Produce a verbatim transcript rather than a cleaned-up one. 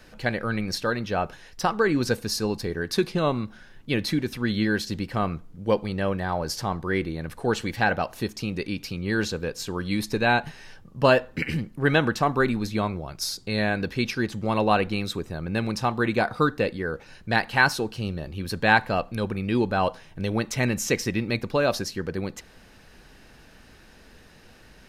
kind of earning the starting job. Tom Brady was a facilitator. It took him, you know, two to three years to become what we know now as Tom Brady. And of course, we've had about fifteen to eighteen years of it, so we're used to that. But remember, Tom Brady was young once, and the Patriots won a lot of games with him. And then when Tom Brady got hurt that year, Matt Castle came in. He was a backup nobody knew about, and they went ten and six. They didn't make the playoffs this year, but they went